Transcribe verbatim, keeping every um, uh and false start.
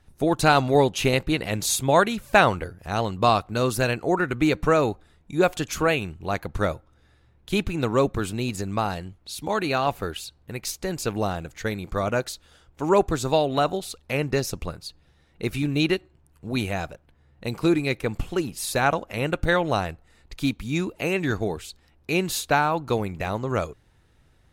Four-time world champion and Smarty founder Alan Bach knows that in order to be a pro, you have to train like a pro. Keeping the ropers' needs in mind, Smarty offers an extensive line of training products for ropers of all levels and disciplines. If you need it, we have it, including a complete saddle and apparel line to keep you and your horse in style going down the road.